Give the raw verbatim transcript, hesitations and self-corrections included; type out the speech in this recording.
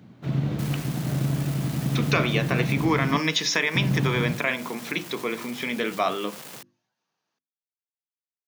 Tuttavia, tale figura non necessariamente doveva entrare in conflitto con le funzioni del vallo.